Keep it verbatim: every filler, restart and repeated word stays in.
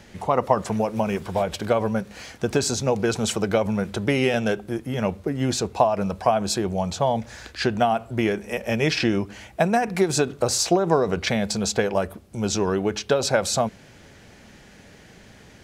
Quite apart from what money it provides to government, that this is no business for the government to be in, that, you know, use of pot in the privacy of one's home should not be a, an issue. And that gives it a sliver of a chance in a state like Missouri, which does have some